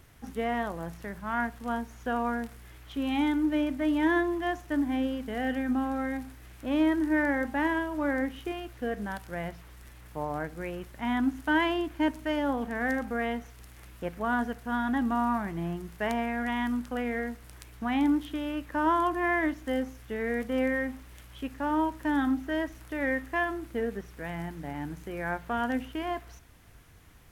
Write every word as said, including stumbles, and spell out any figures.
Jealous, her heart was sore. She envied the youngest and hated her more. In her bower she could not rest, for grief and spite had filled her breast. It was upon a morning fair and clear, when she called her sister dear. She called, "Come, sister, come to the strand, and see our father's ships